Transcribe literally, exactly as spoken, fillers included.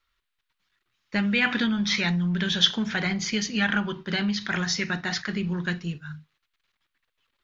També ha pronunciat nombroses conferències i ha rebut premis per la seva tasca divulgativa.